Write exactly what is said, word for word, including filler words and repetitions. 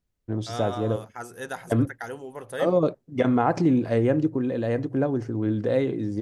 نص ساعه زياده. اه حز... ايه ده، جم... حسبتك عليهم اوفر تايم؟ اه جمعت لي الايام دي كل الايام دي كلها والف- والدقائق